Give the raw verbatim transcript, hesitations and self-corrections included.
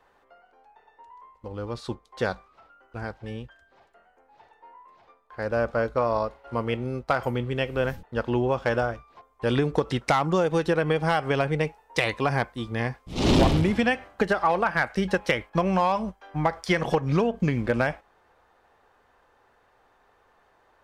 บอกเลยว่าสุดจัดรหัสนี้ใครได้ไปก็มาเม้นใต้คอมเมนต์พี่แน็กด้วยนะอยากรู้ว่าใครได้อย่าลืมกดติดตามด้วยเพื่อจะได้ไม่พลาดเวลาพี่แน็กแจกรหัสอีกนะวันนี้พี่แน็กก็จะเอารหัสที่จะแจกน้องๆมาเกียนคนโลกหนึ่งกันนะ